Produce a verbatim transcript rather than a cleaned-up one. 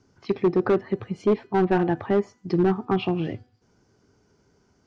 L'article de code répressif envers la presse demeure inchangé.